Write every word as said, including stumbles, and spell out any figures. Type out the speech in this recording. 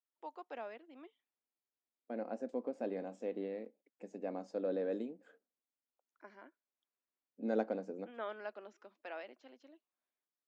Poco, pero a ver, dime. Bueno, hace poco salió una serie que se llama Solo Leveling. Ajá. No la conoces, ¿no? No, no la conozco, pero a ver, échale, échale.